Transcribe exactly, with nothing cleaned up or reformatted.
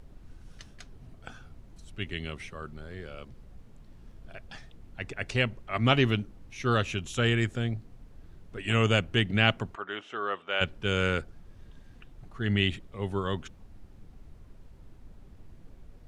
Speaking of Chardonnay, uh, I, I can't, I'm not even sure I should say anything, but you know that big Napa producer of that uh, creamy over oak